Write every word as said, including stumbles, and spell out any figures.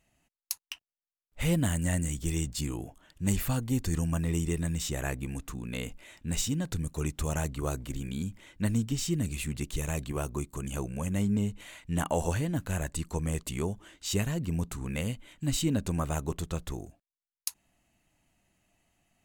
Hena nyanya igĩrĩ njirũ na ibangĩtwo irũmanĩrĩire na nĩ cia rangi mũtune na ciĩna tũmĩkori twa rangi wa ngirini na ningĩ ciĩna gĩcunjĩ kĩa rangi wa ngoikoni hau mwena-inĩ, na oho hena karati ikometio cia rangi mũtune na ciĩna tũmathangũ tũtatũ.